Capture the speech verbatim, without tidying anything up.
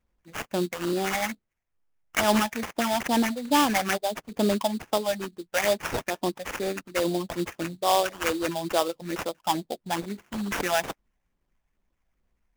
Isso também é é uma questão a se analisar, né, mas acho que também como tu falou ali do Brexit que aconteceu, que daí um monte de gente foi embora, e aí a mão de obra começou a ficar um pouco mais difícil, eu acho